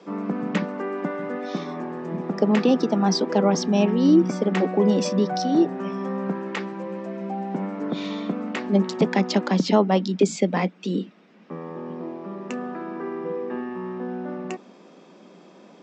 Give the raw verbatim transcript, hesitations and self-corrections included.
Kemudian kita masukkan rosemary, serbuk kunyit sedikit, dan kita kacau-kacau bagi dia sebati.